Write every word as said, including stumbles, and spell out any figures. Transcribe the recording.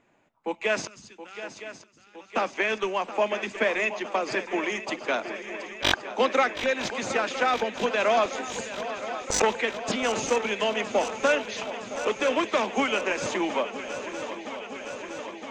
Porque essa cidade está vendo uma forma diferente de fazer política contra aqueles que se achavam poderosos porque tinham um sobrenome importante. Eu tenho muito orgulho, André Silva,